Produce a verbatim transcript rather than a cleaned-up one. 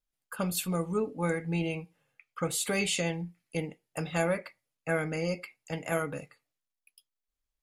comes from a root word meaning prostration in Amharic, Aramaic, and Arabic.